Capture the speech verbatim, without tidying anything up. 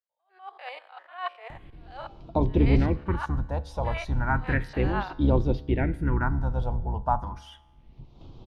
El tribunal per sorteig seleccionarà tres temes i els aspirants n'hauran de desenvolupar dos.